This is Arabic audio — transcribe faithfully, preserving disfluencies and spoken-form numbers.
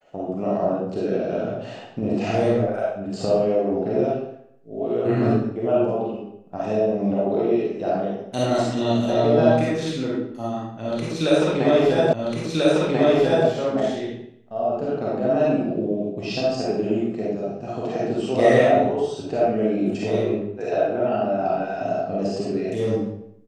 وبنقعد آه، نتحايل نتصاير وكده. وركوب امم الجمال برضو احيانا لو ايه يعني. انا انا احنا انا ما كده ركبتش ل... اه انا ما ركبتش للاسف احنا جمال في كده انا ما ركبتش للاسف احنا جمال في في كده شرم ما الشيخ. اه تركب جمل و- والشمس بتغيب كده، تاخد حتة صورة بقى، جامد. وبص تعمل شوية جامد. ألوان على على على استوريات. جامد.